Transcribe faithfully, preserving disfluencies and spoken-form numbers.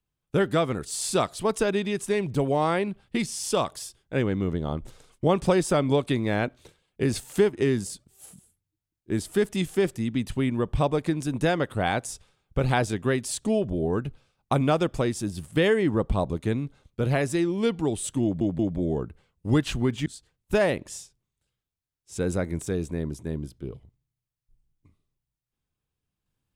Their governor sucks. What's that idiot's name? DeWine? He sucks. Anyway, moving on. One place I'm looking at is fi- is is fifty-fifty between Republicans and Democrats, but has a great school board. Another place is very Republican, but has a liberal school board. Which would you? Thanks. Says I can say his name. His name is Bill.